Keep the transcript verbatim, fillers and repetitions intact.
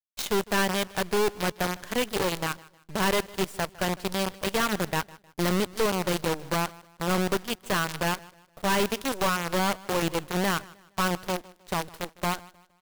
sultanate ꯑꯗꯨ ꯃꯇꯝ ꯈꯔꯒꯤ ꯑꯣꯏꯅ ꯚꯥꯔꯠꯀꯤ ꯁꯕꯀꯟꯇꯤꯅꯦꯟꯠ ꯑꯌꯥꯝꯕꯗ ꯂꯝꯃꯤꯠꯂꯣꯟꯗ ꯌꯧꯕ ꯉꯝꯕꯒꯤ ꯆꯥꯡꯗ ꯈ꯭ꯋꯥꯏꯗꯒꯤ ꯋꯥꯡꯕ ꯑꯣꯏꯔꯗꯨꯅ ꯄꯥꯛꯊꯣꯛ ꯆꯥꯎꯊꯣꯛꯄ